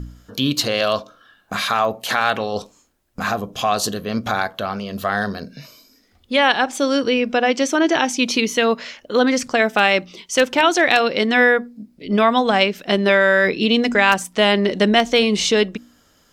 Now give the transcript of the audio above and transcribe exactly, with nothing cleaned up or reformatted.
detail how cattle have a positive impact on the environment. Yeah, absolutely. But I just wanted to ask you too. So let me just clarify. So if cows are out in their normal life and they're eating the grass, then the methane should be